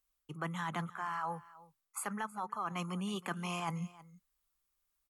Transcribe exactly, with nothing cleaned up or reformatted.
ปัญหาดังกล่าวสำหรับหัวข้อในมื้อนี้ก็แม่น